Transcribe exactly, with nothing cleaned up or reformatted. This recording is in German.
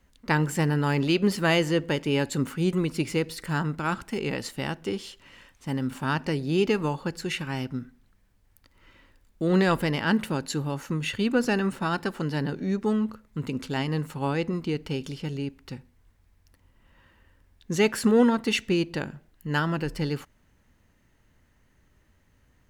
Dank seiner neuen Lebensweise, bei der er zum Frieden mit sich selbst kam, brachte er es fertig, seinem Vater jede Woche zu schreiben. Ohne auf eine Antwort zu hoffen, schrieb er seinem Vater von seiner Übung und den kleinen Freuden, die er täglich erlebte. Sechs Monate später nahm er das Telefon